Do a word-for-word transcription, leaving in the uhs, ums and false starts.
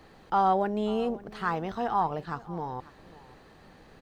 เอ่อวันนี้ถ่ายไม่ค่อยออกเลยค่ะคุณหมอ